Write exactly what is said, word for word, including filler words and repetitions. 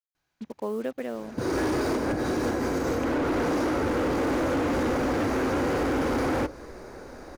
Un poco duro, pero